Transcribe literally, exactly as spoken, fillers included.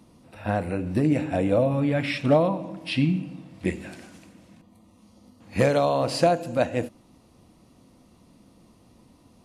پرده حیایش را چی بدرم. حراست و حفظ